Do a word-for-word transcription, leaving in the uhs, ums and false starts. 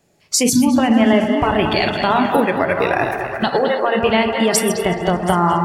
Siis mun tulee mieleen pari kertaa. Uuden vuoden bileet. No uuden vuoden bileet ja sitten tota...